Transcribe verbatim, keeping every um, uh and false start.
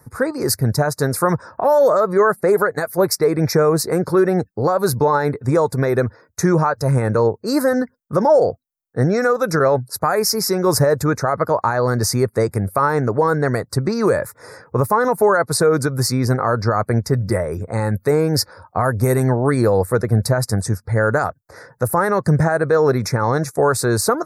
previous contestants from all of your favorite Netflix dating shows, including Love is Blind, The Ultimatum, Too Hot to Handle, even The Mole. And you know the drill. Spicy singles head to a tropical island to see if they can find the one they're meant to be with. Well, the final four episodes of the season are dropping today, and things are getting real for the contestants who've paired up. The final compatibility challenge forces some of